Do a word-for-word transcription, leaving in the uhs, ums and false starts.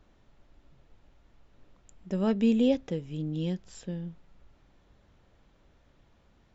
два билета в венецию